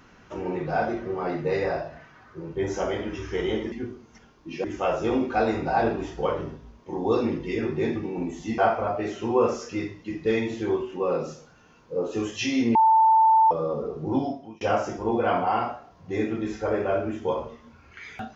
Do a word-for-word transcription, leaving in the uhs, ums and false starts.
comunidade com uma ideia, um pensamento diferente de fazer um calendário do esporte para o ano inteiro dentro do município, para pessoas que, que têm seus, suas, uh, seus times, uh, grupos, já se programar dentro desse calendário do esporte.